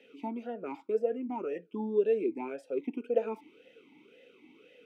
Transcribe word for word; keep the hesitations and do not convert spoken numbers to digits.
کمی هم وقت بذاریم برای دوره درس‌هایی که تو طول هفته